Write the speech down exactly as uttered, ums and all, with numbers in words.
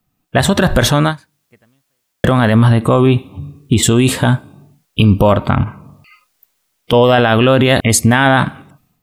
Las otras personas que también fallecieron además de Kobe y su hija importan. Toda la gloria es nada